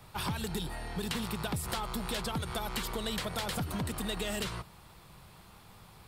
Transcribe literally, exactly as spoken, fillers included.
हाल दिल मेरे दिल की दास्तां तू क्या जानता, तुझको नहीं पता जख्म कितने गहरे।